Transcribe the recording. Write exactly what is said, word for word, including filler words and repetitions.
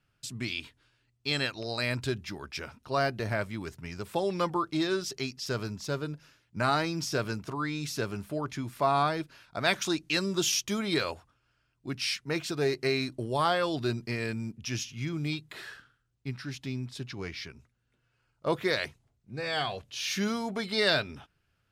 B in Atlanta, Georgia. Glad to have you with me. The phone number is eight seven seven, nine seven three, seven four two five. I'm actually in the studio, which makes it a, a wild and, and just unique, interesting situation. Okay, now to begin.